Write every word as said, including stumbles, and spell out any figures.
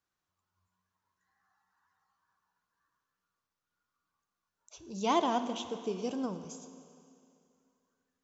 Я рада, что ты вернулась.